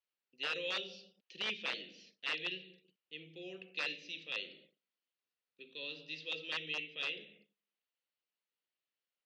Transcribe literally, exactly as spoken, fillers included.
there was three files. I will import calci file because this was my main file.